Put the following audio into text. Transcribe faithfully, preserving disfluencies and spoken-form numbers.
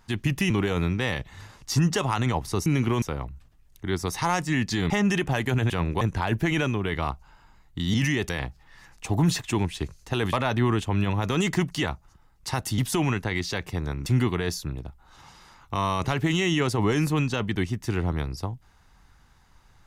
이제 비트인 노래였는데 진짜 반응이 없었는 그런 거였어요. 그래서 사라질 즈음 팬들이 발견한 점과 달팽이란 노래가 일 위에 때 조금씩 조금씩 텔레비전 라디오를 점령하더니 급기야 차트 입소문을 타기 시작했는 진극을 했습니다. 어, 달팽이에 이어서 왼손잡이도 히트를 하면서